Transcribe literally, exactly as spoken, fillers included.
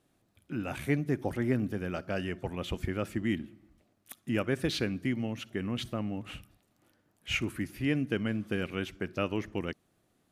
la gente corriente de la calle, por la sociedad civil, y a veces sentimos que no estamos suficientemente respetados por aquí.